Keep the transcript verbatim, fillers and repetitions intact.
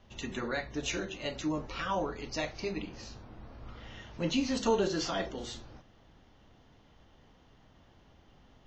to direct the church and to empower its activities. When Jesus told his disciples,